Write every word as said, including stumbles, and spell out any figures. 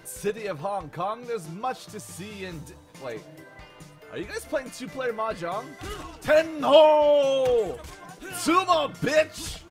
City of Hong Kong, there's much to see and... Wait. Are you guys playing two-player Mahjong? Ten-ho! Sumo, bitch!